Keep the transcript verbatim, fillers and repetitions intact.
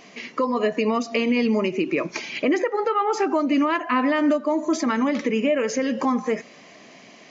como decimos en el municipio. En este punto vamos a continuar hablando con José Manuel Triguero, es el concejal